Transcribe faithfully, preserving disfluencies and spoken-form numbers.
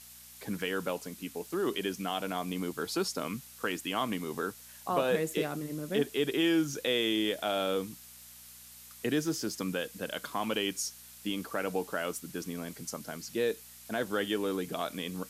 conveyor belting people through. It is not an Omnimover system. Praise the Omnimover. Oh, but praise the it, Omnimover. It, it is a uh, it is a system that that accommodates the incredible crowds that Disneyland can sometimes get. And I've regularly gotten in